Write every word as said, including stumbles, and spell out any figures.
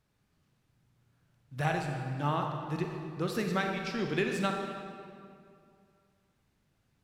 That is not, the, those things might be true, but it is not,